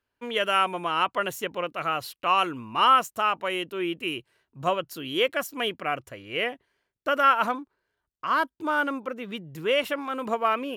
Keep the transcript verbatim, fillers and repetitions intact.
यदा मम आपणस्य पुरतः स्टाल् मा स्थापयतु इति भवत्सु एकस्मै प्रार्थये तदा अहम् आत्मानं प्रति विद्वेषम् अनुभवामि।